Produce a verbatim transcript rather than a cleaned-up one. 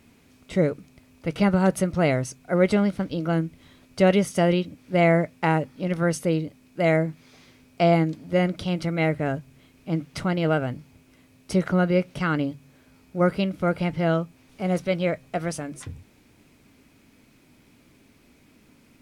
True. The Campbell Hudson players, originally from England, Jody studied there at university there, and then came to America in twenty eleven to Columbia County, working for Camp Hill, and has been here ever since.